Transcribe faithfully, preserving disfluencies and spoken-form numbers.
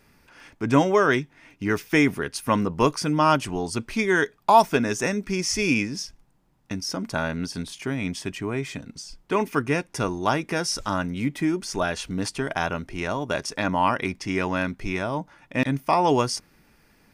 But don't worry, your favorites from the books and modules appear often as N P Cs, and sometimes in strange situations. Don't forget to like us on YouTube slash Mister Atom P L, that's M R A T O M P L, and follow us